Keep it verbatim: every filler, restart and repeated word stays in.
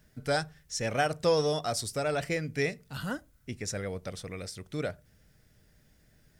cerrar todo, asustar a la gente. Ajá. Y que salga a votar solo la estructura.